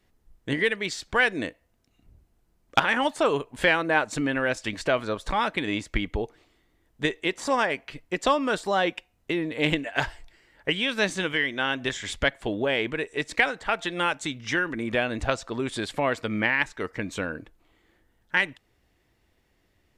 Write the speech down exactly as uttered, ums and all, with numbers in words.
They're going to be spreading it. I also found out some interesting stuff as I was talking to these people. That it's like, it's almost like, in, in uh, I use this in a very non-disrespectful way, but it, it's got a touch of Nazi Germany down in Tuscaloosa as far as the masks are concerned. I